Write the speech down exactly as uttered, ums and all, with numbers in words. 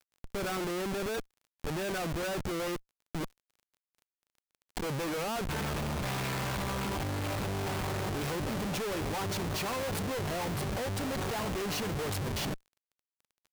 put on the end of it, and then I'll graduate to a bigger object. We hope you've enjoyed watching Charles Wilhelm's Ultimate Foundation Horsemanship.